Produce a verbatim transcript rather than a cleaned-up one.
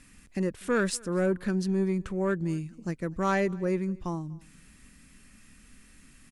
and at first the road comes moving toward me like a bride waving palm.